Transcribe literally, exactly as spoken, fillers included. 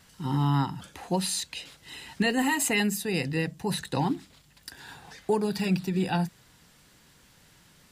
Ah, påsk. När det här sänds så är det påskdagen. Och då tänkte vi att